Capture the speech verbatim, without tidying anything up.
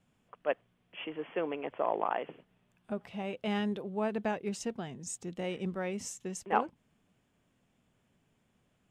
but she's assuming it's all lies. Okay, and what about your siblings? Did they embrace this book? No.